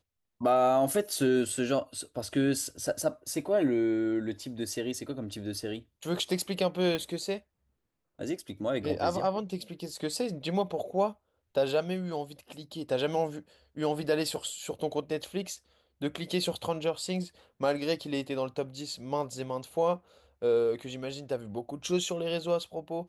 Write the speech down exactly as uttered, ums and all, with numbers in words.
Bah, en fait, ce, ce genre. ce- Parce que ça, ça- c'est quoi le, le type de série? C'est quoi comme type de série? Tu veux que je t'explique un peu ce que c'est? Vas-y, explique-moi avec grand Mais avant, plaisir. avant de t'expliquer ce que c'est, dis-moi pourquoi t'as jamais eu envie de cliquer, t'as jamais envie- eu envie d'aller sur, sur ton compte Netflix, de cliquer sur Stranger Things, malgré qu'il ait été dans le top dix maintes et maintes fois, euh, que j'imagine t'as vu beaucoup de choses sur les réseaux à ce propos.